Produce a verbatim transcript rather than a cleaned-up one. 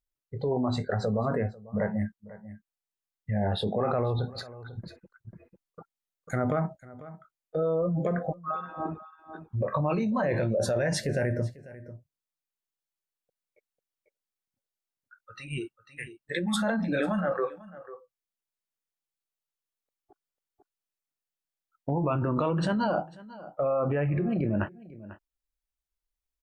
itu masih kerasa banget ya beratnya. beratnya. Ya syukurlah kalau kenapa? Kenapa? empat koma lima ya kalau nggak salah ya, sekitar itu. Sekitar itu. Oh, tinggi, oh, tinggi. Dirimu sekarang tinggal di mana, bro? Mana, bro? Oh, Bandung. Kalau di sana, uh, biaya hidupnya gimana? Gimana?